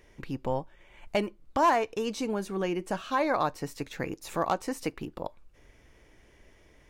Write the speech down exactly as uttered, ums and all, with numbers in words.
people. And but aging was related to higher autistic traits for autistic people.